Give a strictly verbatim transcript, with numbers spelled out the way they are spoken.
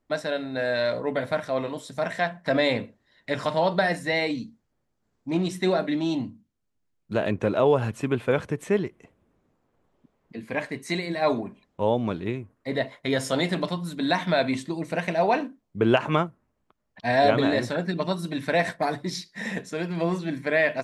مثلا آه، ربع فرخه ولا نص فرخه، تمام. الخطوات بقى ازاي؟ مين يستوي قبل مين؟ لا، انت الاول هتسيب الفراخ تتسلق. الفراخ تتسلق الاول؟ اه، امال ايه؟ ايه ده؟ هي صينيه البطاطس باللحمه بيسلقوا الفراخ الاول؟ باللحمه. اه، يا عم بال- يعني. صينيه البطاطس بالفراخ معلش. صينيه البطاطس بالفراخ